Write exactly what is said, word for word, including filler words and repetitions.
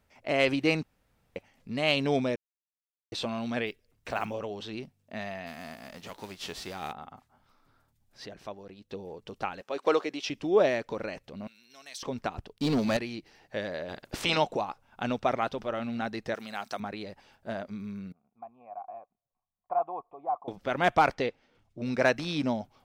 È evidente che né i numeri sono numeri clamorosi, eh, Djokovic sia, sia il favorito totale. Poi quello che dici tu è corretto, non, non è scontato. I numeri eh, fino a qua hanno parlato però in una determinata marie, eh, maniera. Eh, tradotto, Jacopo, per me parte un gradino